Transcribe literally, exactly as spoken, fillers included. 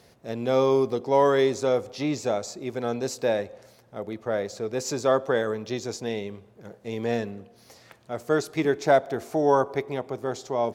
and know the glories of Jesus even on this day, uh, we pray. So this is our prayer in Jesus' name. Uh, amen. Uh, First Peter chapter four, picking up with verse twelve.